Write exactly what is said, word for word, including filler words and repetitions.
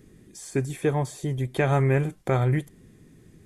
se différencie du caramel par l'utilisation